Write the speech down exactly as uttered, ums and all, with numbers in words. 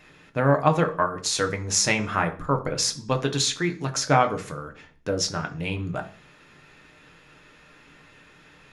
There are other arts serving the same high purpose, but the discrete lexicographer does not name them.